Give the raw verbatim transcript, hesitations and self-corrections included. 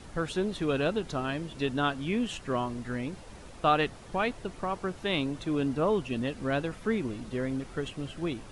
Persons who at other times did not use strong drink thought it quite the proper thing to indulge in it rather freely during the Christmas week.